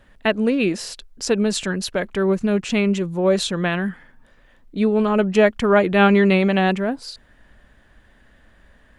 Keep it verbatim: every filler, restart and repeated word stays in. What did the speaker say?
"At least," said Mister Inspector with no change of voice or manner, "you will not object to write down your name and address?"